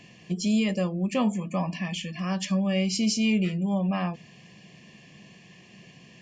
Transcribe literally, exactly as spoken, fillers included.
基基业的无政府状态使它成为西西里诺曼